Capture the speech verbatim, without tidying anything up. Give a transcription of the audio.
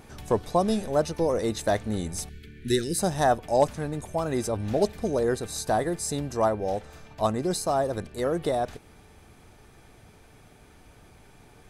for plumbing, electrical, or H V A C needs. They also have alternating quantities of multiple layers of staggered seam drywall on either side of an air gap